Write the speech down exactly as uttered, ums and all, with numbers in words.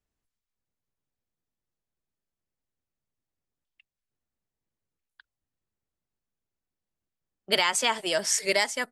Gracias Dios, gracias